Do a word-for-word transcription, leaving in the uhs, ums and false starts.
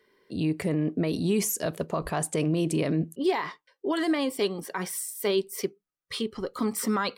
you can make use of the podcasting medium? Yeah. One of the main things I say to people that come to my